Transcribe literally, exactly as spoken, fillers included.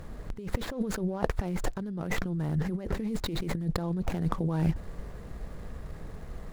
The official was a white-faced, unemotional man who went through his duties in a dull, mechanical way.